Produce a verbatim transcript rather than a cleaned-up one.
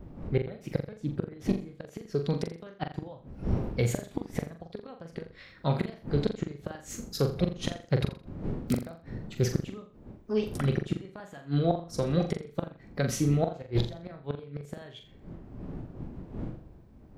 Mais le problème, c'est qu'en fait, il peut laisser les effacer sur ton téléphone à toi. Et ça, je trouve que c'est n'importe quoi, parce que, en clair, que toi tu l'effaces sur ton chat à toi, d'accord, tu fais ce que tu veux. Oui. Mais que tu l'effaces à moi sur mon téléphone, comme si moi, j'avais jamais envoyé le message